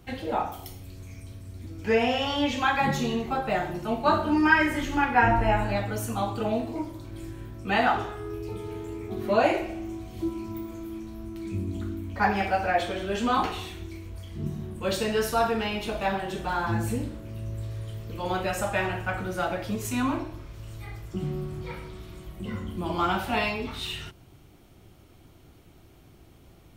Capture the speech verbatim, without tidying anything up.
Aqui, ó. Bem esmagadinho com a perna. Então, quanto mais esmagar a perna e aproximar o tronco, melhor. Foi? Caminha para trás com as duas mãos. Vou estender suavemente a perna de base. E vou manter essa perna que está cruzada aqui em cima. Mão lá na frente.